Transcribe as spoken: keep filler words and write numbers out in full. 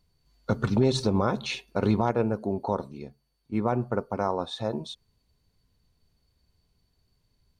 A primers de maig arribaren a Concòrdia i van preparar l'ascens.